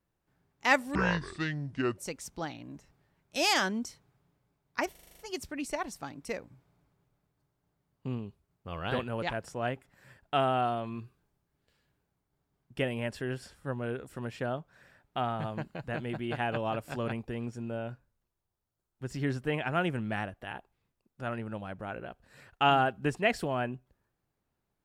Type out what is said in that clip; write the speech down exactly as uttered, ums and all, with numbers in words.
Everything gets explained. And I think it's pretty satisfying, too. Hmm. All right. Don't know what yeah. that's like. Um, getting answers from a from a show um, that maybe had a lot of floating things in the... But see, here's the thing. I'm not even mad at that. I don't even know why I brought it up. Uh, this next one,